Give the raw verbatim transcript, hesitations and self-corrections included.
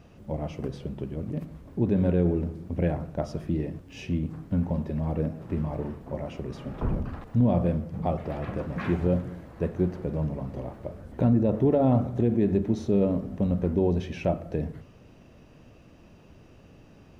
orașului Sfântul Gheorghe. U D M R-ul vrea ca să fie și în continuare primarul orașului Sfântul Gheorghe. Nu avem altă alternativă decât pe domnul Anton Rapad. Candidatura trebuie depusă până pe douăzeci și șapte